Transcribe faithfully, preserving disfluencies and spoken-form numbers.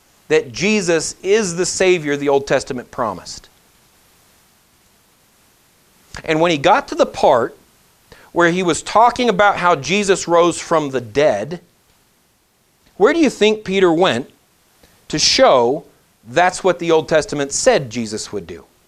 that Jesus is the Savior the Old Testament promised. And when he got to the part where he was talking about how Jesus rose from the dead, where do you think Peter went to show that's what the Old Testament said Jesus would do?